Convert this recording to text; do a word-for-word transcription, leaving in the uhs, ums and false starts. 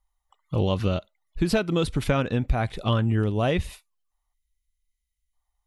I love that. Who's had the most profound impact on your life?